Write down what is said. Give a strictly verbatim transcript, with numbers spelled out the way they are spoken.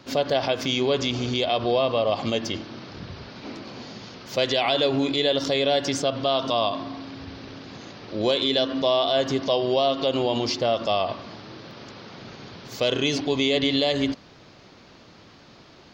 فتح في وجهه أبواب رحمته فجعله إلى الخيرات سباقا وإلى الطاعات طواقا ومشتاقا. فالرزق بيد الله